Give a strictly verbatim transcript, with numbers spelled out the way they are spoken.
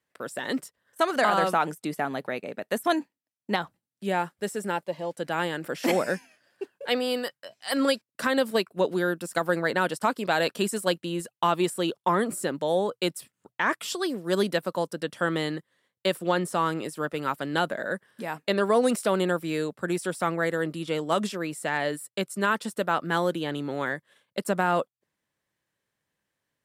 percent. Some of their um, other songs do sound like reggae, but this one, no. Yeah, this is not the hill to die on for sure. I mean, and like kind of like what we're discovering right now, just talking about it, cases like these obviously aren't simple. It's actually really difficult to determine if one song is ripping off another. Yeah. In the Rolling Stone interview, producer, songwriter, and D J Luxury says it's not just about melody anymore. It's about